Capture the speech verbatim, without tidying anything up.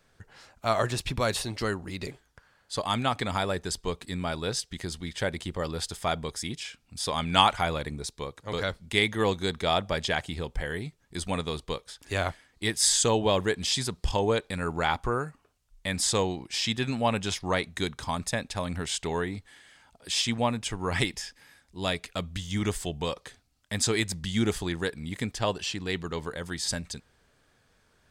uh, are just people I just enjoy reading. So I'm not going to highlight this book in my list because we tried to keep our list to five books each. So I'm not highlighting this book. Okay. But Gay Girl, Good God by Jackie Hill Perry is one of those books. Yeah. It's so well written. She's a poet and a rapper. And so she didn't want to just write good content telling her story. She wanted to write like a beautiful book. And so it's beautifully written. You can tell that she labored over every sentence.